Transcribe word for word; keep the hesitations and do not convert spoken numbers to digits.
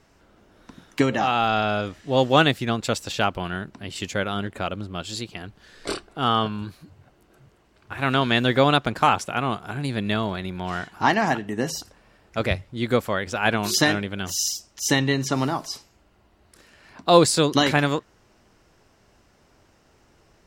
Go down. Uh, well, one, if you don't trust the shop owner, you should try to undercut them as much as you can. Um, I don't know, man. They're going up in cost. I don't. I don't even know anymore. I know how to do this. Okay, you go for it because I don't. Send, I don't even know. S- send in someone else. Oh, so like, kind of.